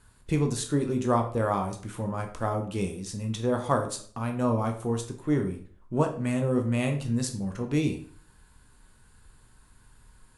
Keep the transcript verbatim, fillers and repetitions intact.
People discreetly drop their eyes before my proud gaze, and into their hearts I know I force the query, what manner of man can this mortal be?